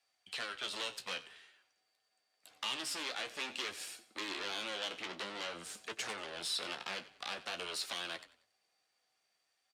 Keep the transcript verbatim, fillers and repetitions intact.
characters looked, but honestly, I think if, you know, I know a lot of people don't love Eternals, and I, I thought it was fine. I